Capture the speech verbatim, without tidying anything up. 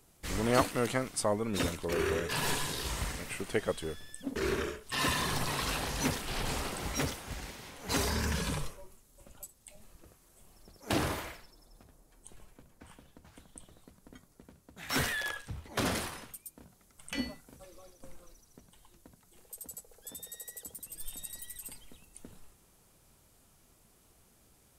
Bunu yapmıyorken saldırmayacaksın kolay kolay. Bak şu tek atıyor.